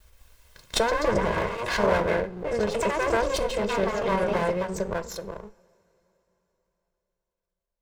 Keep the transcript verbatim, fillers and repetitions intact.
John Dewar, however, was successful interest in reviving Sebastopol.